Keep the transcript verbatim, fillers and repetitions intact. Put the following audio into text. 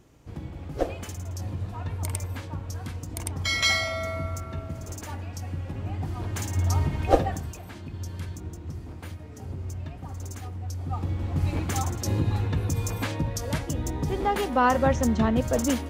हालांकि जिंदा के बार बार समझाने पर भी